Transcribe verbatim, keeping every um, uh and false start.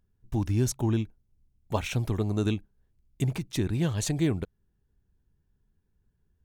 പുതിയ സ്കൂളിൽ വർഷം തുടങ്ങുന്നതിൽ എനിക്ക് ചെറിയ ആശങ്കയുണ്ട്.